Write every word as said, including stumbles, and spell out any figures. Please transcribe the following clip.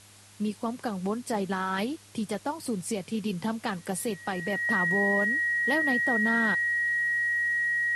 มีความกังวลใจหลายที่จะต้องสูญเสียที่ดินทำการเกษตรไปแบบถาวรแล้วในต่อหน้า